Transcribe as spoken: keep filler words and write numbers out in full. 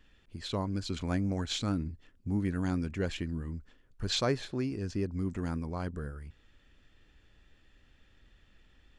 He saw Missus Langmore's son moving around the dressing room precisely as he had moved around the library.